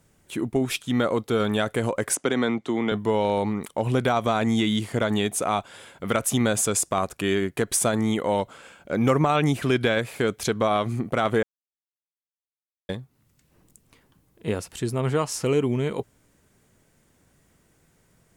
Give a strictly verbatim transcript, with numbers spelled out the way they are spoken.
Či upouštíme od nějakého experimentu nebo ohledávání jejich hranic a vracíme se zpátky ke psaní o normálních lidech, třeba právě. Já se přiznám, že já Sally Rooney